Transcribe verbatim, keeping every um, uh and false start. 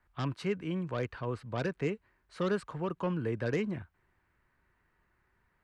ᱟᱢ ᱪᱮᱫ ᱤᱧ ᱦᱳᱣᱟᱤᱴ ᱦᱟᱣᱩᱥ ᱵᱟᱨᱮᱛᱮ ᱥᱚᱨᱮᱥ ᱠᱷᱚᱵᱚᱨ ᱠᱚᱢ ᱞᱟᱹᱭ ᱫᱟᱲᱮᱭᱟᱹᱧᱟ